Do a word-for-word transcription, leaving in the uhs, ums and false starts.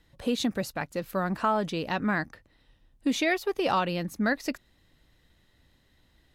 patient perspective for oncology at Merck, who shares with the audience Merck's